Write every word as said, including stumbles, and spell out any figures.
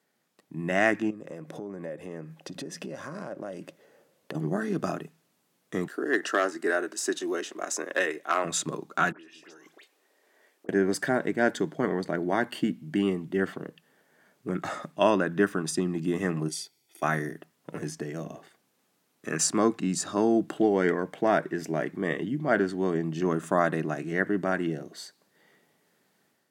nagging and pulling at him to just get high. Like, don't worry about it. And Craig tries to get out of the situation by saying, hey, I don't smoke, I just drink. But it was kind of, it got to a point where it was like, why keep being different when all that difference seemed to get him was fired on his day off? And Smokey's whole ploy or plot is like, man, you might as well enjoy Friday like everybody else.